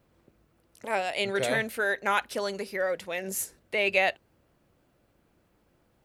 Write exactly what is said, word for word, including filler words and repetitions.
Uh, in okay. return for not killing the hero twins, they get